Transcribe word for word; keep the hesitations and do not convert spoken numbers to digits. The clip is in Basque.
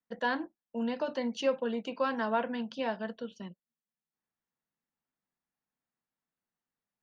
Bertan, uneko tentsio politikoa nabarmenki agertu zen.